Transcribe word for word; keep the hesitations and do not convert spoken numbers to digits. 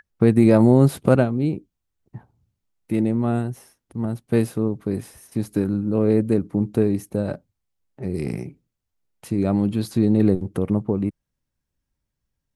Pues digamos, para mí tiene más, más peso, pues si usted lo ve desde el punto de vista, eh, si digamos yo estoy en el entorno político,